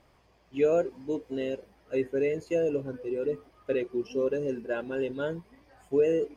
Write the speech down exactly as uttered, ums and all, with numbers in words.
Georg Büchner, a diferencia de los anteriores precursores del drama alemán, fue